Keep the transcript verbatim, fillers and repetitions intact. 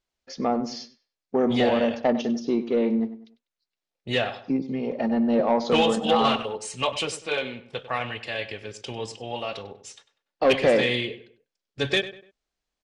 months were more yeah, yeah. attention seeking. Yeah. Excuse me. And then they also towards were all not... adults, not just um, the primary caregivers, towards all adults. Okay. Because they, the